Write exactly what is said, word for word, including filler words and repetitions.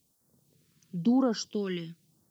дура что ли